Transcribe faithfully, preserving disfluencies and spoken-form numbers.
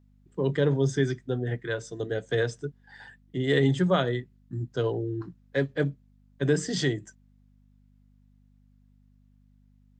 Eu quero vocês aqui na minha recreação, na minha festa, e a gente vai. Então, é, é, é desse jeito.